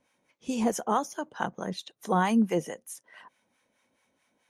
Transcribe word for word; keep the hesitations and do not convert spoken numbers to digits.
He has also published "Flying Visits".